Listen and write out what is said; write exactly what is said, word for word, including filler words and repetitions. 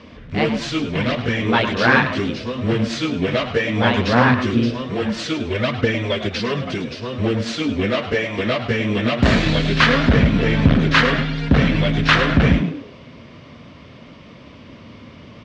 One two when I bang like a drum do. One two when I bang like a drum do. One two when I bang like a drum do. One two when I bang when I bang when I bang like a drum bang bang like a drum bang like a drum bang.